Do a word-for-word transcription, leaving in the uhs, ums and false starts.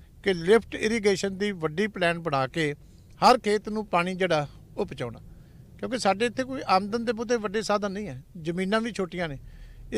कि lift irrigation की वड्डी प्लान बना के हर खेत नूं पानी जिहड़ा वो पहुँचाउणा, क्योंकि साडे इत्थे कोई आमदन के बहुते वड्डे साधन नहीं है, जमीनां भी छोटियां ने।